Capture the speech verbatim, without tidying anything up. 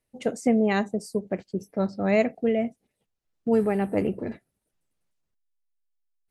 mucho, se me hace súper chistoso Hércules. Muy buena película.